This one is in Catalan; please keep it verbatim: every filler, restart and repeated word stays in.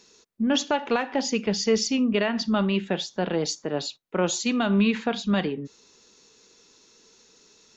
No està clar que s'hi cacessin grans mamífers terrestres, però sí mamífers marins.